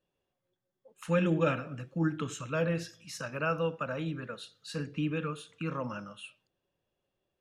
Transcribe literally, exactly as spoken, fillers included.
Fue lugar de cultos solares y sagrado para íberos, celtíberos y romanos.